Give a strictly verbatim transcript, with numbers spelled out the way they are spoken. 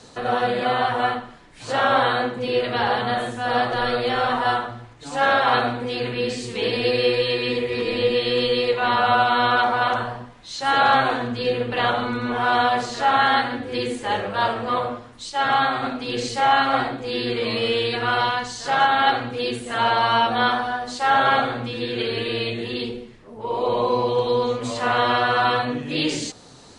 शान्तिर्वनस्पतयः शान्तिर्विश्वे देवाः शान्तिर्ब्रह्म शान्ति सर्वज्ञो शान्ति शान्तिरेव शान्ति सामा शान्तिरेधि ॐ शान्ति